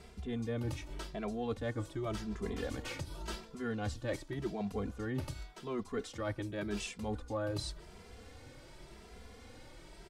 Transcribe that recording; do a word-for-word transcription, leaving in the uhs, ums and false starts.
ten damage, and a wall attack of two hundred twenty damage. Very nice attack speed at one point three, low crit strike and damage multipliers.